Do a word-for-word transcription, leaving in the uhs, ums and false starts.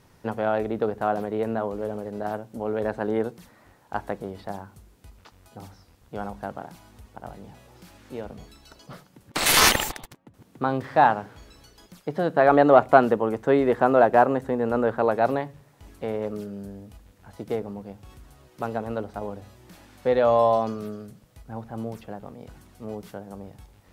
Nos pegaba el grito que estaba la merienda, volver a merendar, volver a salir, hasta que ya nos iban a buscar para, para bañarnos y dormir. Manjar. Esto se está cambiando bastante porque estoy dejando la carne, estoy intentando dejar la carne. Eh, así que como que van cambiando los sabores. Pero um, me gusta mucho la comida, mucho la comida.